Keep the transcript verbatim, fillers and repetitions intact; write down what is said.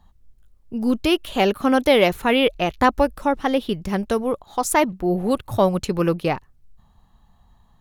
গোটেই খেলখনতে ৰেফাৰীৰ এটা পক্ষৰ ফালে সিদ্ধান্তবোৰ সঁচাই বহুত খং উঠিবলগীয়া।